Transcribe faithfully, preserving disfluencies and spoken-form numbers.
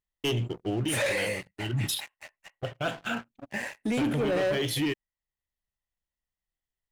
Limpo, o limpo, né? Limpo, né?